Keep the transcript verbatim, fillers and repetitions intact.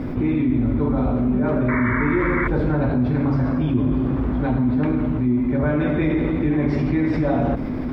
que nos toca liderar del Ministerio, esta es una de las comisiones más activas, es una comisión de, que realmente tiene una exigencia